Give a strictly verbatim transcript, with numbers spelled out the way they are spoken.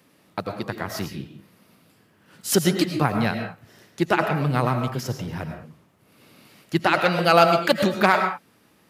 atau kita kasihi. Sedikit banyak kita akan mengalami kesedihan. Kita akan mengalami keduka,